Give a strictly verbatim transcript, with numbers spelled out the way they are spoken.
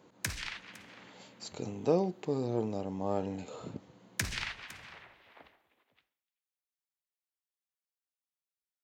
скандал паранормальных.